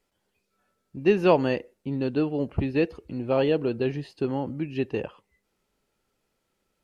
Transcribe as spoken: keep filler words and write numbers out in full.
Désormais, ils ne devront plus être une variable d'ajustement budgétaire.